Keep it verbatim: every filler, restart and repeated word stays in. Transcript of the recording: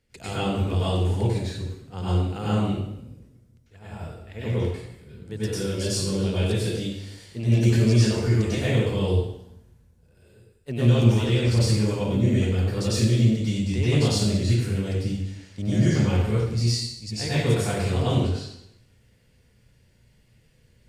aan een bepaalde bevolkingsgroep, aan, aan ja, eigenlijk witte mensen van middelbare leeftijd die in de economie zijn opgegroeid, die eigenlijk wel enorm voordelig was tegen wat we nu meemaken. Want als je nu die, die, die thema's van de muziek vergelijkt die, die nu gemaakt wordt, is, is, is eigenlijk vaak heel anders.